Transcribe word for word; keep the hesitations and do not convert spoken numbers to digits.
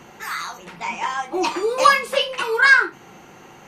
Huwag sintura!